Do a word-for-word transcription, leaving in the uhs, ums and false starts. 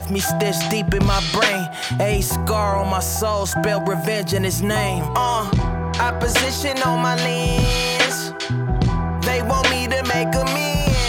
Me stitched deep in my brain. A scar on my soul, spelled revenge in his name. Uh, opposition on my lens. They want me to make amends.